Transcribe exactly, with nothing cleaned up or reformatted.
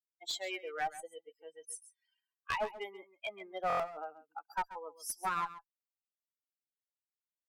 and show you the rest of it because it's. I've been in the middle of a, a couple of swap